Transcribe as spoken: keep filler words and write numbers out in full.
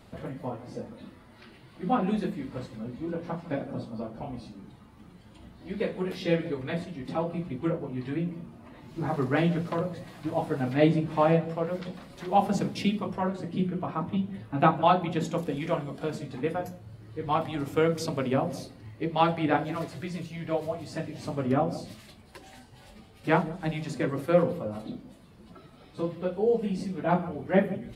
twenty-five percent. You might lose a few customers, you'll attract better customers, I promise you. You get good at sharing your message, you tell people you're good at what you're doing. You have a range of products, you offer an amazing high-end product, you offer some cheaper products to keep people happy, and that might be just stuff that you don't even personally deliver. It might be you refer to somebody else. It might be that, you know, it's a business you don't want, you send it to somebody else. Yeah, and you just get a referral for that. So, but all these things would add more revenue.